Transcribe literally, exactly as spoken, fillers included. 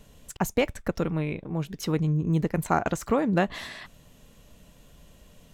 аспект, который мы, может быть, сегодня не до конца раскроем, да,